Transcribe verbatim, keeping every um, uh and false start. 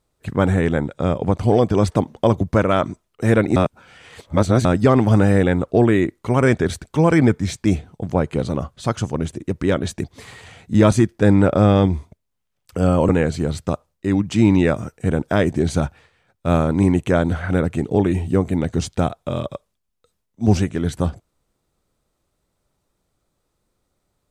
Van Halen äh, ovat hollantilaista alkuperää. Heidän äh, mä sanoisin, Jan Van Halen oli klarinetisti, klarinetisti, on vaikea sana, saksofonisti ja pianisti. Ja sitten äh, äh, Indonesiasta Eugenia, heidän äitinsä, äh, niin ikään hänelläkin oli jonkinnäköistä äh, musiikillista